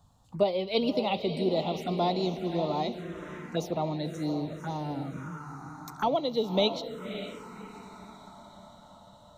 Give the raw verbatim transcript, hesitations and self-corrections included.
But if anything I could do to help somebody improve their life, that's what I want to do. Um, I want to just make